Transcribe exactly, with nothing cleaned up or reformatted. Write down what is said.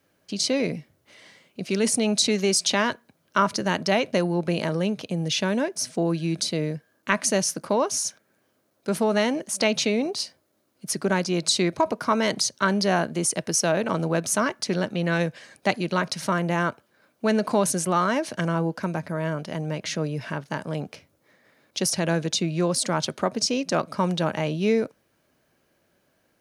too. If you're listening to this chat after that date, there will be a link in the show notes for you to access the course. Before then, stay tuned. It's a good idea to pop a comment under this episode on the website to let me know that you'd like to find out when the course is live, and I will come back around and make sure you have that link. Just head over to your strata property dot com dot a u